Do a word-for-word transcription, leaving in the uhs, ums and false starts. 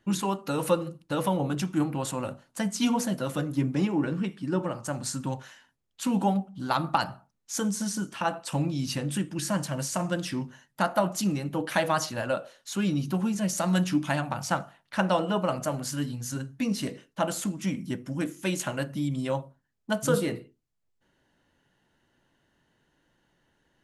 比如说得分，得分我们就不用多说了，在季后赛得分也没有人会比勒布朗詹姆斯多。助攻、篮板，甚至是他从以前最不擅长的三分球，他到近年都开发起来了，所以你都会在三分球排行榜上看到勒布朗詹姆斯的影子，并且他的数据也不会非常的低迷哦。那这点